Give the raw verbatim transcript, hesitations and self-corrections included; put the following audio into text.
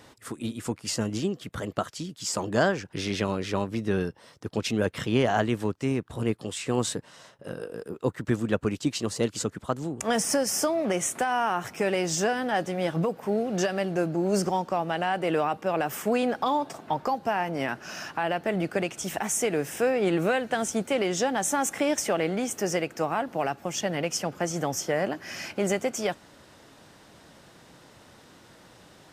Il faut, il faut qu'ils s'indignent, qu'ils prennent parti, qu'ils s'engagent. J'ai, j'ai envie de, de continuer à crier, allez voter, prenez conscience, euh, occupez-vous de la politique, sinon c'est elle qui s'occupera de vous. Ce sont des stars que les jeunes admirent beaucoup. Jamel Debbouze, Grand Corps Malade et le rappeur La Fouine entrent en campagne. À l'appel du collectif Assez le Feu, ils veulent inciter les jeunes à s'inscrire sur les listes électorales pour la prochaine élection présidentielle. Ils étaient hier